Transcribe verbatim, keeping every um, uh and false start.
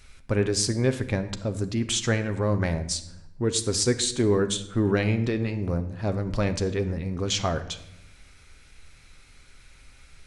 but it is significant of the deep strain of romance which the six Stuarts who reigned in England have implanted in the English heart.